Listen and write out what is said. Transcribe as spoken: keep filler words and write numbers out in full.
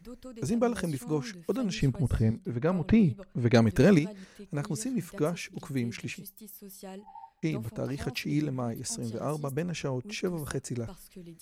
אז אם בא לכם לפגוש עוד אנשים כמותכם, וגם אותי, וגם את רלי, אנחנו עושים מפגש עוקבים שלישי. בתאריך התשיעי למאי עשרים וארבע, בין השעות שבע וחצי